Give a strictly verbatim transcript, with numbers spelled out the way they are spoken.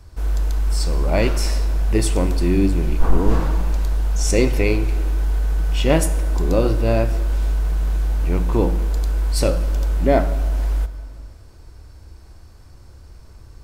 So right, this one too is really cool. Same thing, just close that, you're cool. So now